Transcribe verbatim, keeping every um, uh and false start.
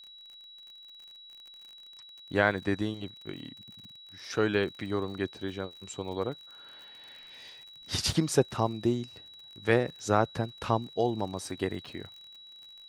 Yani dediğin gibi şöyle bir yorum getireceğim son olarak. Hiç kimse tam değil ve zaten tam olmaması gerekiyor.